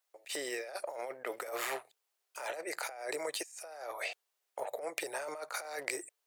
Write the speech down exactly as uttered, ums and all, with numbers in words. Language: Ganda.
omupiira omuddugavu alabika ali mu kisaawe okumpi n'amaka ge.